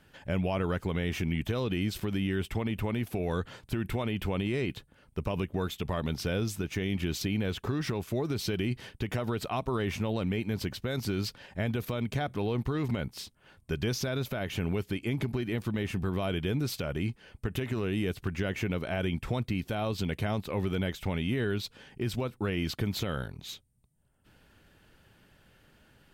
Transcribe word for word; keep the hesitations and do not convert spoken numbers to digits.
and water reclamation utilities for the years twenty twenty-four through twenty twenty-eight. The Public Works Department says the change is seen as crucial for the city to cover its operational and maintenance expenses and to fund capital improvements. The dissatisfaction with the incomplete information provided in the study, particularly its projection of adding twenty thousand accounts over the next twenty years, is what raised concerns.